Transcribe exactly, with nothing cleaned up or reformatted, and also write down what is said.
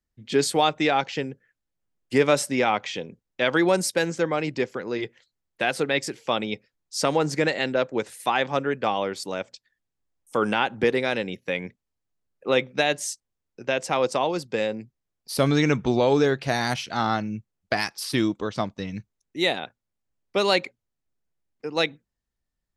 Just want the auction. Give us the auction. Everyone spends their money differently. That's what makes it funny. Someone's going to end up with five hundred dollars left for not bidding on anything. Like that's, that's how it's always been. Someone's going to blow their cash on bat soup or something. Yeah. But like, like